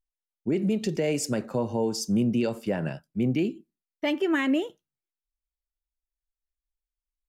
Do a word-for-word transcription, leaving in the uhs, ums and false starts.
With me today is my co-host, Mindy Ofiana. Mindy? Thank you, Manny.